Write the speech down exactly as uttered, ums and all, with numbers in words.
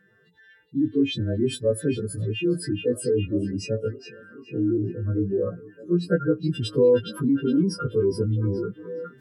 И точно надеюсь, что двадцать процентов учился и пять целых девять десятых у Марибора. Точно так же отмечу, что Филипп Луис, который заменил